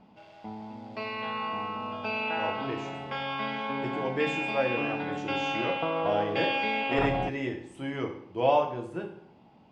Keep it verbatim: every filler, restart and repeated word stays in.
Aldım beş yüz. Peki o beş yüz lirayla ne yapmaya çalışıyor? Aile elektriği, suyu, doğalgazı